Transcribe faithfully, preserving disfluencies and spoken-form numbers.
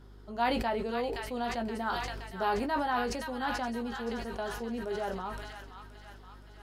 બંગાળી કારીગરો સોના ચાંદીના દાગીના બનાવે છે. સોના ચાંદીની ચોરી થતા સોની બજારમાં